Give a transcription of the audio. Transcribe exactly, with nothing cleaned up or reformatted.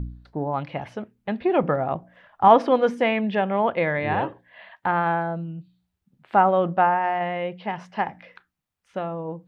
School on Cass and Peterborough, also in the same general area, yep. um, followed by Cass Tech. So